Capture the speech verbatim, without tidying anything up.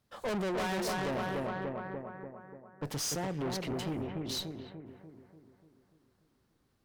On the last day, but the sad news continues.